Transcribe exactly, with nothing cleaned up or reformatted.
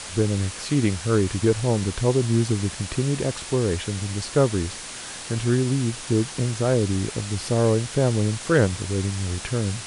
been in an exceeding hurry to get home to tell the news of the continued explorations and discoveries, and to relieve the anxiety of the sorrowing family and friends awaiting their return.